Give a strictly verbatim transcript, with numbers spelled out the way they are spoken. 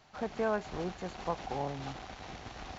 хотелось выйти спокойно